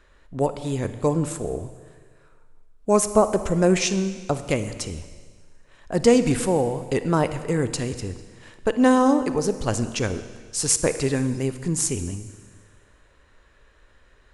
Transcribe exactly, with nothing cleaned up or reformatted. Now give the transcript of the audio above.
What he had gone for was but the promotion of gaiety. A day before it might have irritated, but now it was a pleasant joke, suspected only of concealing.